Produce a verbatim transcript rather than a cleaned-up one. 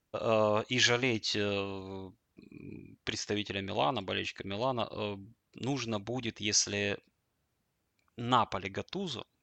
э, и жалеть э, представителя Милана, болельщика Милана э, нужно будет, если Наполи Гаттузо